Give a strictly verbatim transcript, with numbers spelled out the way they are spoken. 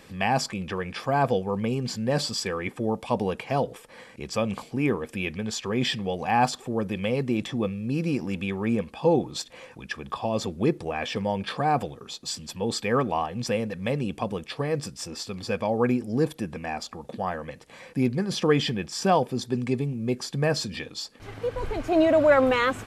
Masking during travel remains necessary for public health. It's unclear if the administration will ask for the mandate to immediately be reimposed, which would cause a whiplash among travelers, since most airlines and many public transit systems have already lifted the mask requirement. The administration itself has been giving mixed messages. If people continue to wear masks